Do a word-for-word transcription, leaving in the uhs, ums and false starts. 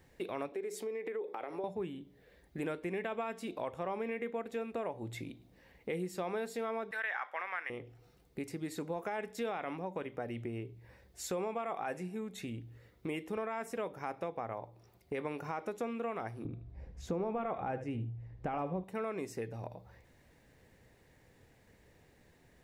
ଅଣତିରିଶ ମିନିଟ୍ରୁ ଆରମ୍ଭ ହୋଇ ଦିନ ତିନିଟା ବାଜି ଅଠର ମିନିଟ୍ ପର୍ଯ୍ୟନ୍ତ ରହୁଛି। ଏହି ସମୟ ସୀମା ମଧ୍ୟରେ ଆପଣମାନେ କିଛି ବି ଶୁଭ କାର୍ଯ୍ୟ ଆରମ୍ଭ କରିପାରିବେ। ସୋମବାର ଆଜି ହେଉଛି ମିଥୁନ ରାଶିର ଘାତପାର ଏବଂ ଘାତଚନ୍ଦ୍ର ନାହିଁ। ସୋମବାର ଆଜି ତାଳଭକ୍ଷଣ ନିଷେଧ।